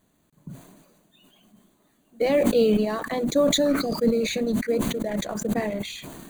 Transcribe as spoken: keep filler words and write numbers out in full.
Their area and total population equate to that of the parish.